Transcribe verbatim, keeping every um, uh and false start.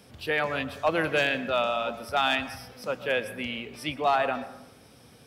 challenge, other than the designs such as the Z-Glide on